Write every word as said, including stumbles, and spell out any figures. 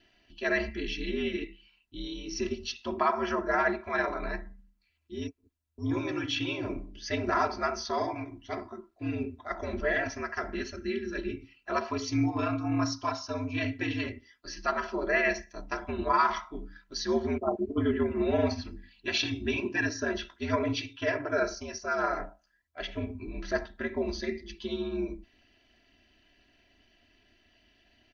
que era R P G, e se ele te topava jogar ali com ela, né? E em um minutinho, sem dados, nada, só, só com a conversa na cabeça deles ali, ela foi simulando uma situação de R P G. Você está na floresta, está com um arco, você ouve um barulho de um monstro, e achei bem interessante, porque realmente quebra, assim, essa... acho que um, um certo preconceito de quem